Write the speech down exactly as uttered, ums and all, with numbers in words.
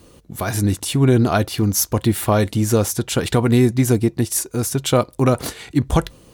weiß ich nicht, TuneIn, iTunes, Spotify, Deezer, Stitcher. Ich glaube, nee, Deezer geht nicht, äh, Stitcher. Oder im Podcast